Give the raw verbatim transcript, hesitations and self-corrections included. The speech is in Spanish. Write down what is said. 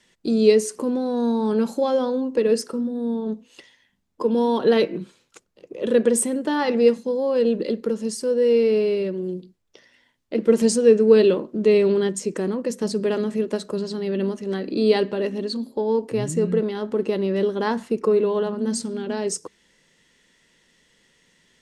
Y es como, no he jugado aún, pero es como, como la, representa el videojuego el, el proceso de, el proceso de duelo de una chica, ¿no? Que está superando ciertas cosas a nivel emocional. Y al parecer es un juego que ha sido Mm, premiado porque a nivel gráfico y luego la banda sonora es